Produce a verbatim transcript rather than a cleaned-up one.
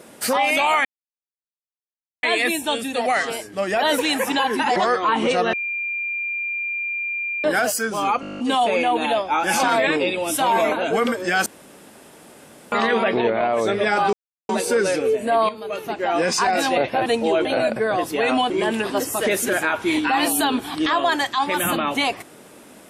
Please. Oh, sorry. Lesbians don't do that worst. shit. No, lesbians do not do that. Work. I hate lesbians. Yes, is well, no, no, we don't. Yes, sorry. Sorry. Women, yes. And it was like, oh, some of y'all do scissors. No, motherfucker. Yes, I've been with cutting you, thinking girls. Way more than none of us fucking kiss her after you. That is some, I want I want some dick.